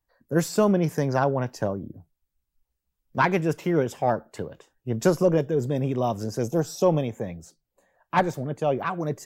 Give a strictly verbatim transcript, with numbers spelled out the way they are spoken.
There's so many things I want to tell you. I could just hear his heart to it. You're just looking at those men he loves and says, there's so many things I just want to tell you. I want to